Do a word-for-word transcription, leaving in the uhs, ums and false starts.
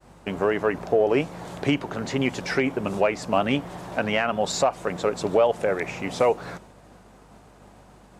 Very, very poorly. People continue to treat them and waste money, and the animal's suffering, so it's a welfare issue. So